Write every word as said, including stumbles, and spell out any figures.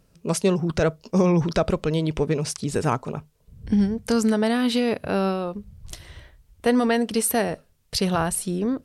vlastně lhůta, lhůta pro plnění povinností ze zákona. Mm, to znamená, že uh, ten moment, kdy se přihlásím